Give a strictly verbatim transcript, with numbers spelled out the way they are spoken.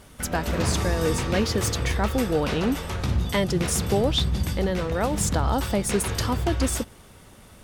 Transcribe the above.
It's back at Australia's latest travel warning, and in sport, an N R L star faces tougher discipline.